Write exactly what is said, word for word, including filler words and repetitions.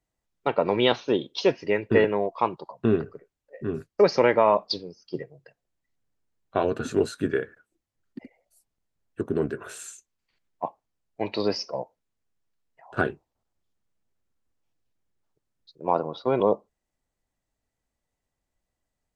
なんか飲みやすい季節限定うん、の缶とかもうん、出てくるので、うん。すごいそれが自分好きで飲んであ、私も好きでよく飲んでます。ます。あ、本当ですか？はい。まあでもそういうの